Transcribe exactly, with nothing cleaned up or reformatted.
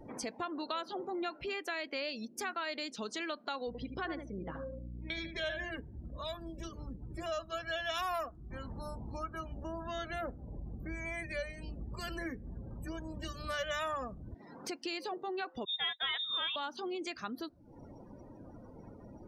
재판부가 성폭력 피해자에 대해 이 차 가해를 저질렀다고 비판했습니다. 피해자를 엄중 처벌하라. 그리고 고등부모는 피해자 인권을 존중하라. 특히 성폭력 법과 성인지 감수